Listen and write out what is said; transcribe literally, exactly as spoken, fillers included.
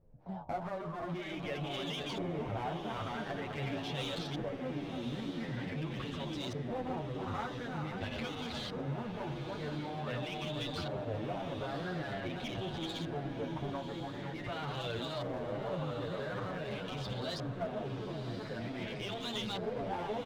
On va évoquer également l'émission avec Ayush Hayashi nous présenter pas que l'équipe équipe proposée par Laure qui sont là et on va démarrer.